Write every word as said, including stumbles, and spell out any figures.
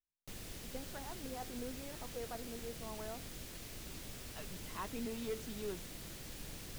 Thanks for having me. Happy New Year. Hopefully everybody's New Year's going well. Uh, Happy New Year to you as